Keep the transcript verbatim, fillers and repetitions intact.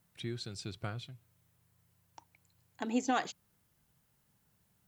to you since his passing? Um, he's not